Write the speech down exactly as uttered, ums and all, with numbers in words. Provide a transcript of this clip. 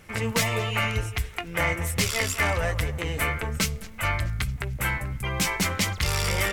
ways, men stairs nowadays.